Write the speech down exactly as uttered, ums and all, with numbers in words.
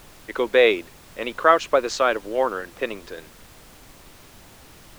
Dick obeyed, and he crouched by the side of Warner and Pennington.